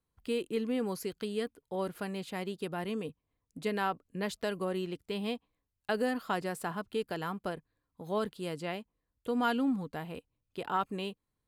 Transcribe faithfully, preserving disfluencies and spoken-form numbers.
کہ علم موسیقیت اور فن شاعری کے بارے میں جناب نشتر گوری لکھتے ہیں اگر خواجہ صاحب کے کلام پر غور کیا جائے تو معلوم ہوتا ہے کہ آپ نے